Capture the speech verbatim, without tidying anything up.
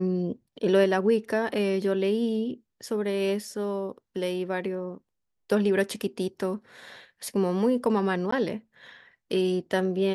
Mm, y lo de la Wicca, eh, yo leí sobre eso, leí varios, dos libros chiquititos, así como muy como manuales. Y también